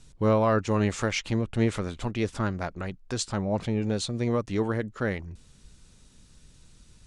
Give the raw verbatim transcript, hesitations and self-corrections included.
Well, our Johnny Fresh came up to me for the twentieth time that night, this time wanting to know something about the overhead crane.